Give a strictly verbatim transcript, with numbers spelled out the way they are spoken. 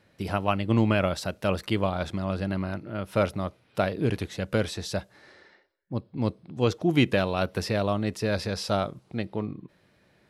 ihan vaan niin kuin numeroissa, että olisi kivaa, jos meillä olisi enemmän First North tai yrityksiä pörssissä, mutta mut voisi kuvitella, että siellä on itse asiassa niin kuin